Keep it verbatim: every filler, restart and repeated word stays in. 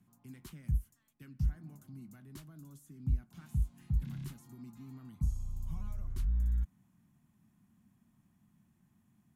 in a cave. Them try mock me, but they never know say me a pass. Them a test but me game mommy. Hold on.